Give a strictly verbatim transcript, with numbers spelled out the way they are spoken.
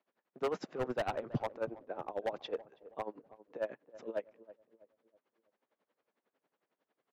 those films that are important, uh, I'll watch it um there. So like